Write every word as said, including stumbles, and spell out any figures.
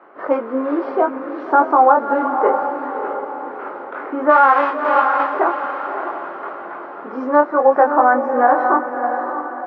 Trait de niche, cinq cents watts de vitesse. Priseur à rayon dix-neuf euros quatre-vingt-dix-neuf.